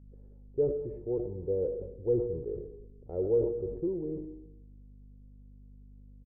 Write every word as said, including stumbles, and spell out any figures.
just to shorten the waiting list. I worked for two weeks